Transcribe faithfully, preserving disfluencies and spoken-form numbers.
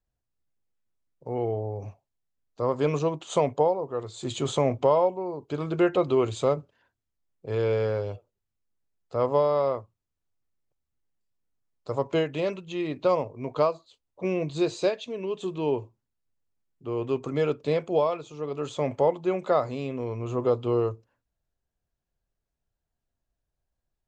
O... Tava vendo o jogo do São Paulo, cara. Assisti o São Paulo pela Libertadores, sabe? É... Tava... Tava perdendo de. Então, no caso, com dezessete minutos do, do, do primeiro tempo, o Alisson, o jogador de São Paulo, deu um carrinho no, no jogador.